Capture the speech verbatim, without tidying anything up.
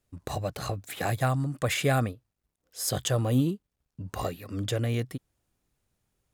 भवतः व्यायामं पश्यामि, स च मयि भयं जनयति।